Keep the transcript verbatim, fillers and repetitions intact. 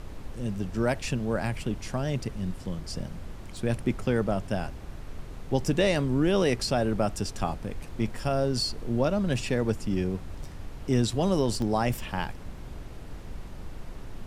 the direction we're actually trying to influence in. So we have to be clear about that. Well, today I'm really excited about this topic because what I'm going to share with you is one of those life hacks